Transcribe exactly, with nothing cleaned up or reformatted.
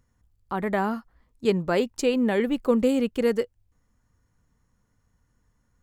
அடடா, என் bike chain நழுவிக்கொண்டே இருக்கிறது.